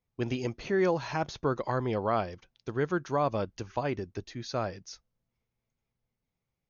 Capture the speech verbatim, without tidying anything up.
When the Imperial Habsburg army arrived, the river Drava divided the two sides.